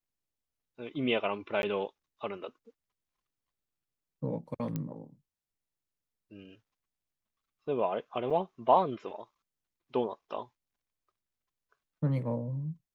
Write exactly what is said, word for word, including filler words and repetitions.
意味やからんプライドあるんだって。わからんな。うん。そういえばあれ、あれはバーンズはどうなった？何が？